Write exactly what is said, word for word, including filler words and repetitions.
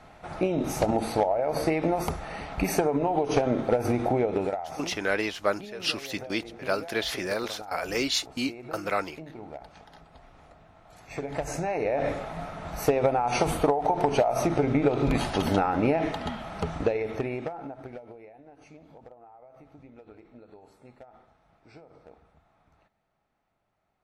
In samosvoja osebnost, ki se v mnogočem razlikuje od odraslih. Els funcionaris van ser substituïts per altres fidels a Aleix i Andrònic. Šele kasneje se je v našo stroko počasi prebilo tudi spoznanje, da je treba na prilagojen način obravnavati tudi mladostnika žrtev.